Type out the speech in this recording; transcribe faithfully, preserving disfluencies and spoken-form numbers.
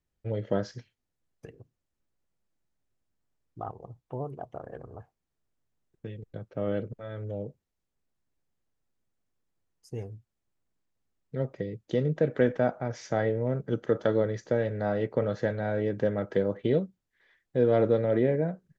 Muy fácil. Sí, vamos por la taberna. Sí, la taberna de moda. Sí, Ok. ¿Quién interpreta a Simon, el protagonista de Nadie conoce a nadie de Mateo Gil? Eduardo Noriega,